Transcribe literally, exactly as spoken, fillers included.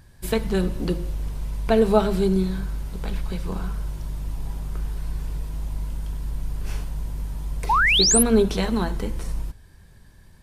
Le fait de ne pas le voir venir, de ne pas le prévoir. C'est comme un éclair dans la tête.